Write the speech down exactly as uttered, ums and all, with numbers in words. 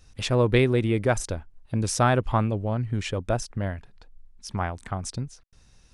I shall obey Lady Augusta, and decide upon the one who shall best merit it, smiled Constance.